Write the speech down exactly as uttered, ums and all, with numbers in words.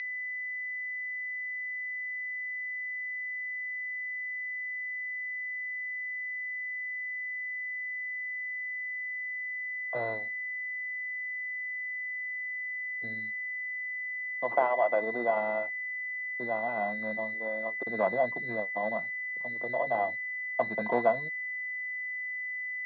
Ờ. Ừm. Không sao bạn, tại vì bây giờ bây giờ á hả, người nói người nói tiếng giỏi tiếng Anh cũng nhiều mà, không tới nỗi nào. Ông chỉ cần cố gắng